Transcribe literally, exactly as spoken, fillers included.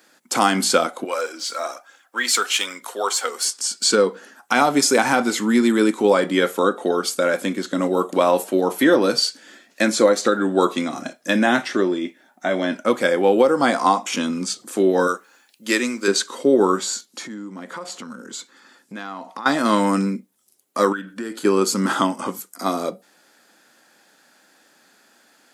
time suck was uh, researching course hosts. So I obviously, I have this really, really cool idea for a course that I think is going to work well for Fearless. And so I started working on it. And naturally, I went, okay, well, what are my options for getting this course to my customers? Now, I own a ridiculous amount of uh,